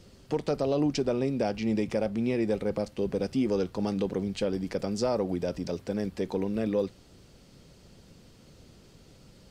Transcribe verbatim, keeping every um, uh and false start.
Portata alla luce dalle indagini dei carabinieri del reparto operativo del comando provinciale di Catanzaro, guidati dal tenente colonnello